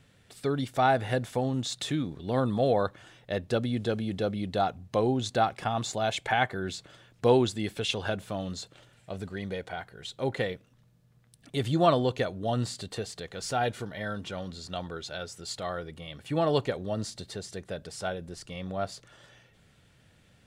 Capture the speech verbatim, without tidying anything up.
thirty-five headphones too. Learn more at w w w dot bose dot com slash Packers. Bose, the official headphones of the Green Bay Packers. Okay, if you want to look at one statistic, aside from Aaron Jones' numbers as the star of the game, if you want to look at one statistic that decided this game, Wes,